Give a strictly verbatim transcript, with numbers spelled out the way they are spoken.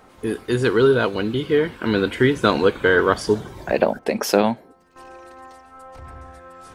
Is, is it really that windy here? I mean, the trees don't look very rustled. I don't think so.